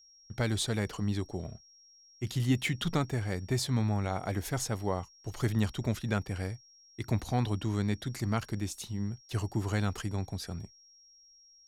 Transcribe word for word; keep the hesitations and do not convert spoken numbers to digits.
pas le seul à être mis au courant, et qu'il y ait eu tout intérêt, dès ce moment-là, à le faire savoir pour prévenir tout conflit d'intérêts et comprendre d'où venaient toutes les marques d'estime qui recouvraient l'intrigant concerné.